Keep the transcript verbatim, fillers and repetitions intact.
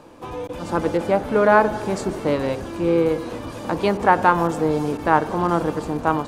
Nos apetecía explorar qué sucede, qué, a quién tratamos de imitar, cómo nos representamos.